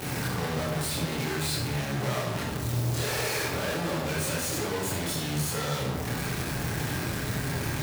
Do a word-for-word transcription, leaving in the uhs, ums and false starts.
I still think he's uh,